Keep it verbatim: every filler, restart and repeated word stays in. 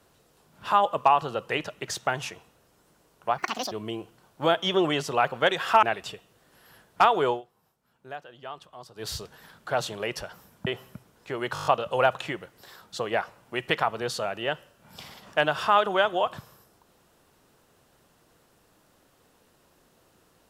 How about the data expansion? Right? You mean when even with like very high functionality? I will let Yang to answer this question later. Okay. We call it OLAP cube. So yeah, we pick up this idea. And how it will work?